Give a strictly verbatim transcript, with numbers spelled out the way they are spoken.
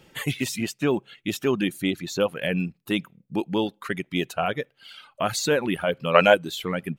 you, you still you still do fear for yourself and think, will cricket be a target? I certainly hope not. I know the Sri Lankan